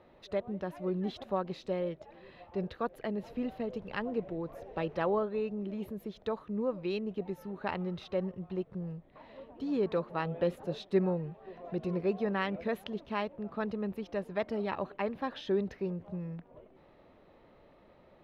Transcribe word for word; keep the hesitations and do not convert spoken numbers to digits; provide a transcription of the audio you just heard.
Städten das wohl nicht vorgestellt. Denn trotz eines vielfältigen Angebots bei Dauerregen ließen sich doch nur wenige Besucher an den Ständen blicken. Die jedoch waren bester Stimmung. Mit den regionalen Köstlichkeiten konnte man sich das Wetter ja auch einfach schön trinken.